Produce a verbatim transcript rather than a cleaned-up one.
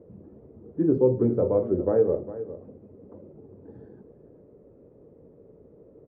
This is what brings about revival.